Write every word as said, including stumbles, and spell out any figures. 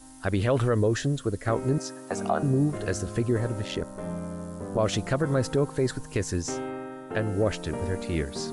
I beheld her emotions with a countenance as unmoved as the figurehead of a ship, while she covered my stoic face with kisses and washed it with her tears.